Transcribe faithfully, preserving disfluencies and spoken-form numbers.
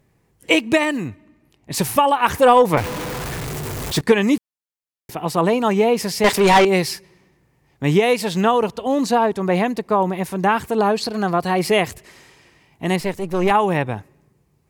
Ik ben. En ze vallen achterover. Ze kunnen niet als alleen al Jezus zegt wie hij is. Maar Jezus nodigt ons uit om bij hem te komen en vandaag te luisteren naar wat hij zegt. En hij zegt, ik wil jou hebben.